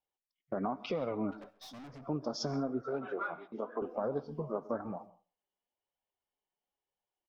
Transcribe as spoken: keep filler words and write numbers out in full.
Ranocchio era l'unica persona che contasse nella vita del giovane, dopo il padre che purtroppo era morto.